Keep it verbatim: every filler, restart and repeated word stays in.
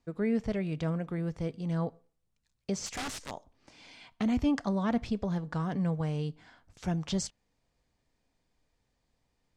You agree with it or you don't agree with it, you know, is stressful. And I think a lot of people have gotten away from just